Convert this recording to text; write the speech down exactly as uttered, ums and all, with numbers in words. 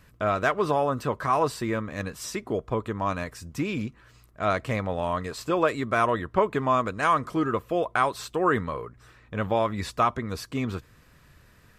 Uh, that was all until Colosseum and its sequel, Pokemon X D, uh, came along. It still let you battle your Pokemon, but now included a full-out story mode. It involved you stopping the schemes of